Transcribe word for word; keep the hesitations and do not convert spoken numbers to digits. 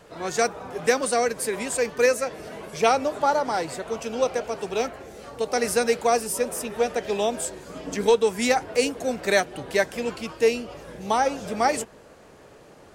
Nós já demos a ordem de serviço, a empresa já não para mais, já continua até Pato Branco, totalizando aí quase cento e cinquenta quilômetros de rodovia em concreto, que é aquilo que tem mais, de mais